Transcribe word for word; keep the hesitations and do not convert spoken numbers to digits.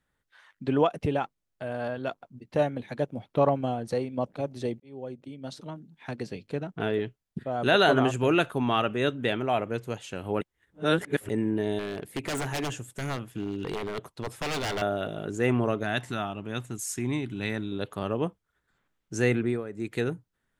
دلوقتي لا. آه لا، بتعمل حاجات محترمة زي ماركات زي بي واي دي مثلا، حاجة زي كده. ايوه. لا لا، انا فباخدها مش بقول عندهم. لك هم عربيات بيعملوا عربيات وحشه، هو ان في كذا حاجه شفتها في ال... يعني انا كنت بتفرج على زي مراجعات للعربيات الصيني اللي هي الكهرباء، زي البي واي دي كده.